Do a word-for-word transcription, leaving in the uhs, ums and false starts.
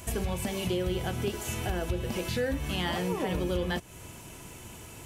Then we'll send you daily updates uh, with a picture and oh. kind of a little message.